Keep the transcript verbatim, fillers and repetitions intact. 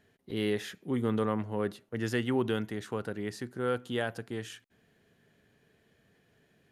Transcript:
és úgy gondolom, hogy, hogy ez egy jó döntés volt a részükről, kiálltak és